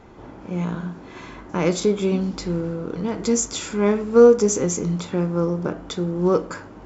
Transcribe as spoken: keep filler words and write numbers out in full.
ya I actually dream to not just travel just as in travel but to work